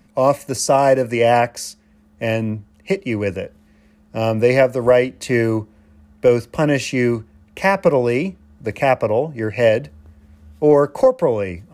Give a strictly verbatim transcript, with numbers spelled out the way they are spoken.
off the side of the axe and hit you with it. Um, they have the right to both punish you capitally, the capital, your head, or corporally,